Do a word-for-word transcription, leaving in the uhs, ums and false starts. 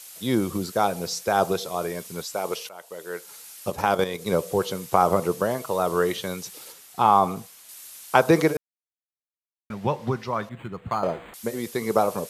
you, who's got an established audience, an established track record of having, you know, Fortune five hundred brand collaborations, um, I think it is. What would draw you to the product? Maybe thinking about it from a